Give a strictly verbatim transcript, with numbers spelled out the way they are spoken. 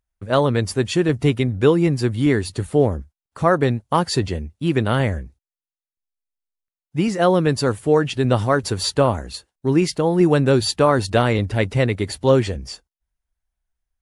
of elements that should have taken billions of years to form: carbon, oxygen, even iron. These elements are forged in the hearts of stars, released only when those stars die in titanic explosions.